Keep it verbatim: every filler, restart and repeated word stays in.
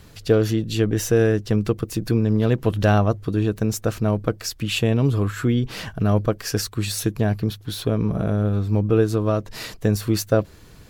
chtěl říct, že by se těmto pocitům neměli poddávat, protože ten stav naopak spíše jenom zhoršují a naopak se zkusit nějakým způsobem e, zmobilizovat, ten svůj stav